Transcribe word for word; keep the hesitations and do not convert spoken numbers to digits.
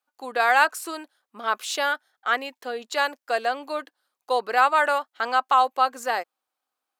कुडाळाकसून म्हापश्यां आनी थंयच्यान कलंगूट, कोबरावाडो हांगा पावपाक जाय.